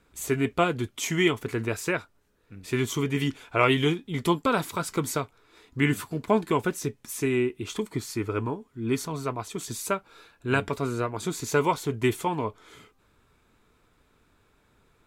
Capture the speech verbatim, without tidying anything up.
ce n'est pas de tuer en fait l'adversaire, mmh. c'est de sauver des vies. Alors il ne tourne pas la phrase comme ça, mais il lui faut comprendre qu'en fait c'est, c'est... et je trouve que c'est vraiment l'essence des arts martiaux, c'est ça l'importance des arts martiaux, c'est savoir se défendre